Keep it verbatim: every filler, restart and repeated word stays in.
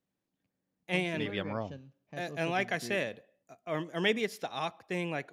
And maybe I'm wrong. And, and like I said, or, or maybe it's the Ak thing, like